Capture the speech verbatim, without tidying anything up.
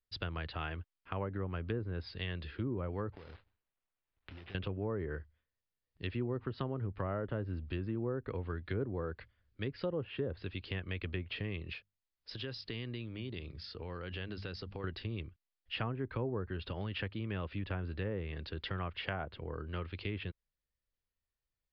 spend my time, how I grow my business, and who I work with. Be a gentle warrior. If you work for someone who prioritizes busy work over good work, make subtle shifts if you can't make a big change. Suggest standing meetings or agendas that support a team. Challenge your coworkers to only check email a few times a day and to turn off chat or notifications.